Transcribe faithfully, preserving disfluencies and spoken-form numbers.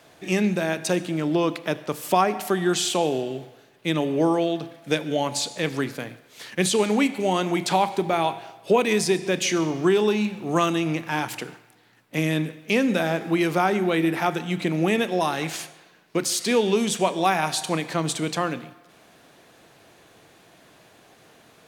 In that, taking a look at the fight for your soul in a world that wants everything. And so in week one, we talked about what is it that you're really running after. And in that, we evaluated how that you can win at life, but still lose what lasts when it comes to eternity.